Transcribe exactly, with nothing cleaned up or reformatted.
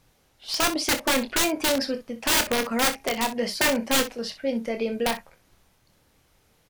Subsequent printings with the typo corrected have the song titles printed in black.